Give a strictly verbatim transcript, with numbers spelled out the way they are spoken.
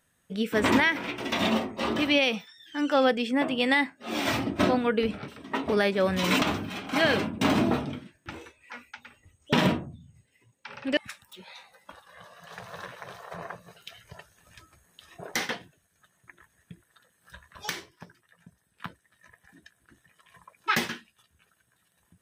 Gifasna. Bibi, uncle what is not again? Pongo do Ulai John. Go. Go.